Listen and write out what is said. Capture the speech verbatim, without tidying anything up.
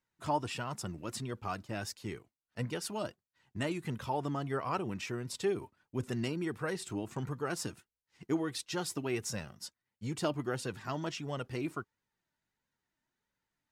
Call the shots on what's in your podcast queue. And guess what? Now you can call them on your auto insurance too with the Name Your Price tool from Progressive. It works just the way it sounds. You tell Progressive how much you want to pay for.